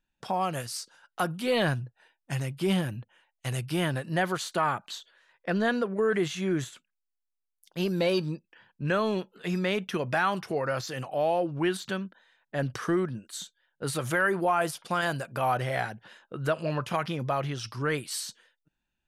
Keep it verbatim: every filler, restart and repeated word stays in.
upon us again and again and again. It never stops. And then the word is used, he made known, he made to abound toward us in all wisdom and prudence. It's a very wise plan that God had, that when we're talking about his grace,